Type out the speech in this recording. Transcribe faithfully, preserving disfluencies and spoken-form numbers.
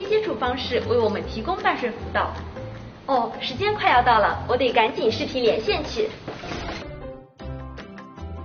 接触方式为我们提供办税辅导。哦，时间快要到了，我得赶紧视频连线去。